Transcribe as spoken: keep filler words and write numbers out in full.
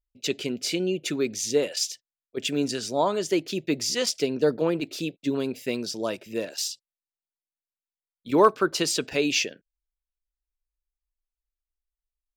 to continue to exist, which means as long as they keep existing, they're going to keep doing things like this. Your participation